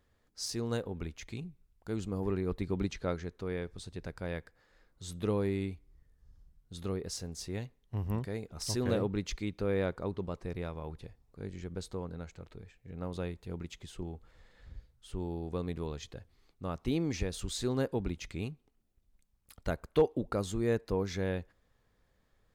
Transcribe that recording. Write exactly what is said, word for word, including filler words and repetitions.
silné obličky. Keď už sme hovorili o tých obličkách, že to je v podstate taká jak zdroj, zdroj esencie. Uh-huh. Okay? A silné okay. obličky to je jak autobatéria v aute. Okay? Čiže bez toho nenaštartuješ. Že naozaj tie obličky sú, sú veľmi dôležité. No a tým, že sú silné obličky, tak to ukazuje to, že